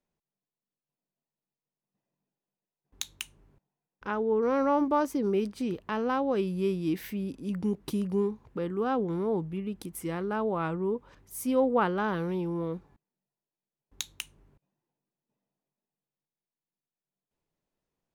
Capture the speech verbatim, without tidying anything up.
Àwòrán rọ́mbọ́sì méjì aláwọ̀ ìyeyè fi igunkígun pẹ̀lú àwòrán òbíríkìtì aláwọ̀ aró tí ó wà láàárín wọn.